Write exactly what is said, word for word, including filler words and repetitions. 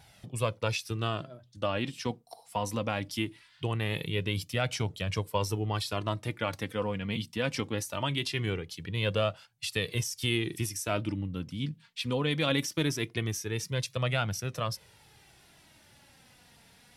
uzaklaştığına evet. dair çok fazla belki Done'ye de ihtiyaç yok. Yani çok fazla bu maçlardan tekrar tekrar oynamaya ihtiyaç yok. Westerman geçemiyor rakibini ya da işte eski fiziksel durumunda değil. Şimdi oraya bir Alex Perez eklemesi, resmi açıklama gelmese de transfer